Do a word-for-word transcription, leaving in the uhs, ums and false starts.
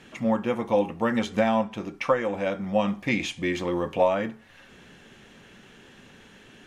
It's more difficult to bring us down to the trailhead in one piece, Beasley replied.